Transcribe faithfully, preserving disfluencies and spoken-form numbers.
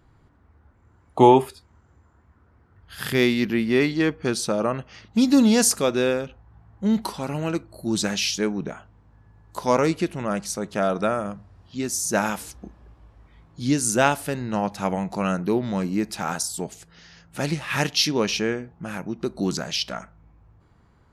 گفت خیریه پسران. میدونی اسکادر اون کارا مال گذشته بودن. کارایی که تو عکس‌ها کردم یه ضعف بود، یه ضعف ناتوان کننده و مایه تأسف، ولی هر چی باشه مربوط به گذشتن.